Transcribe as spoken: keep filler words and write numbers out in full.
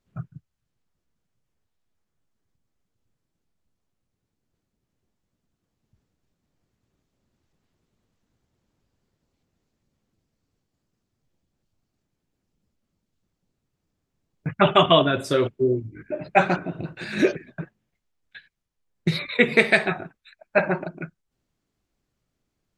Oh, that's so cool. Yeah.